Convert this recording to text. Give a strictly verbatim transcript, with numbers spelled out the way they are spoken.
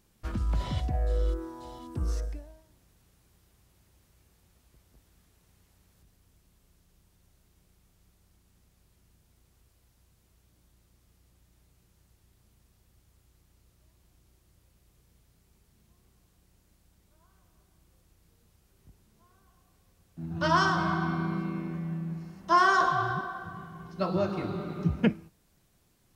Ah! Ah! It's not working.